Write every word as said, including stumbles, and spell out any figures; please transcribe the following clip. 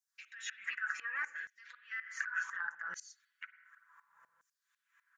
y personificaciones de cualidades abstractas.